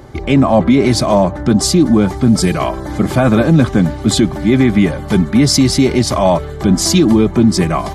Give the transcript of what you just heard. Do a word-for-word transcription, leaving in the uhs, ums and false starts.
N A B S A punt co punt za. Vir verdere inligting besoek w w w punt b c c s a punt co punt za.